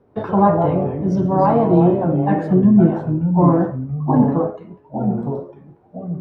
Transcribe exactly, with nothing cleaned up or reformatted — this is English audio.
Collecting is a variety of exonumia, or coin collecting.